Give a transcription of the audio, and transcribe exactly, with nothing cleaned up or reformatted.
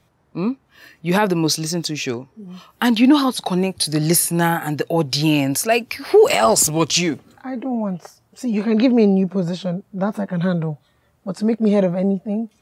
Hmm? You have the most listened to show. Mm. And you know how to connect to the listener and the audience. Like, who else but you? I don't want... See, you can give me a new position. That I can handle. But to make me head of anything,